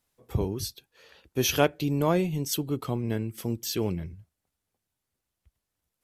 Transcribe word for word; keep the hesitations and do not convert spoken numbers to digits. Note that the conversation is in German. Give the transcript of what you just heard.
Post beschreibt die neu hinzugekommenen Funktionen.